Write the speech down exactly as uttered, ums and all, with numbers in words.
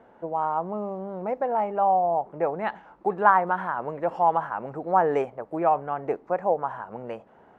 ว้ามึงไม่เป็นไรหรอกเดี๋ยวเนี่ยกูไลน์มาหามึงจะคอลมาหามึงทุกวันเลยเดี๋ยวกูยอมนอนดึกเพื่อโทรมาหามึงเลย